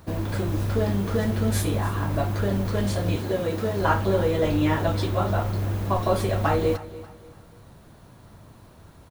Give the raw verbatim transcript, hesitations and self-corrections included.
คือเพื่อนเพื่อนเพิ่งเสียค่ะแบบเพื่อนเพื่อนสนิทเลยเพื่อนรักเลยอะไรเงี้ยเราคิดว่าแบบพอเขาเสียไปเลย